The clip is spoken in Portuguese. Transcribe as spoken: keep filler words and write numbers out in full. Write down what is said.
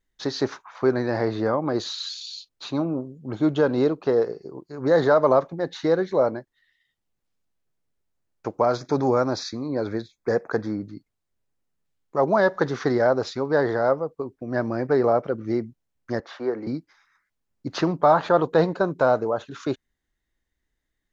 não sei se você foi na região, mas tinha um no Rio de Janeiro, que é, eu, eu viajava lá porque minha tia era de lá, né? Tô quase todo ano assim, e às vezes época de, de- alguma época de feriado assim, eu viajava co- com minha mãe para ir lá para ver minha tia ali. E tinha um parque chamado Terra Encantada. Eu acho que ele fechou